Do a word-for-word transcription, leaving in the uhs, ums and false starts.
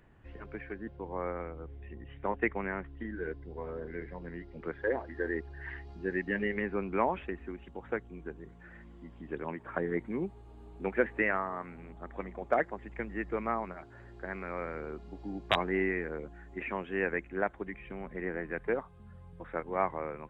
C'est un peu choisi pour, euh, si tant est qu'on ait un style pour euh, le genre de musique qu'on peut faire. Ils avaient, ils avaient bien aimé Zone Blanche et c'est aussi pour ça qu'ils nous avaient, qu'ils avaient envie de travailler avec nous. Donc là, c'était un, un premier contact. Ensuite, comme disait Thomas, on a quand même euh, beaucoup parlé, euh, échangé avec la production et les réalisateurs pour savoir, euh, donc